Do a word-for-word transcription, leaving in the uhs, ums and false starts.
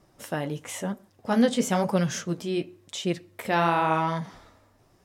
Felix, quando ci siamo conosciuti circa